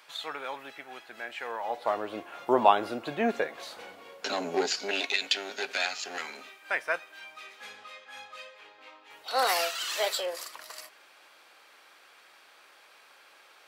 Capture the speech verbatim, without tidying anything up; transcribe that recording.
sort of elderly people with dementia or Alzheimer's and reminds them to do things. Come with me into the bathroom. Thanks, Dad. Hi, Richard.